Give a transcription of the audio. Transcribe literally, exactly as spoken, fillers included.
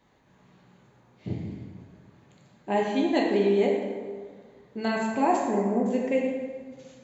афина привет нас классной музыкой